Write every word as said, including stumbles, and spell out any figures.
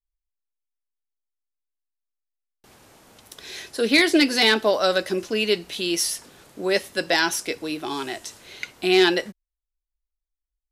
So here's an example of a completed piece with the basket weave on it. And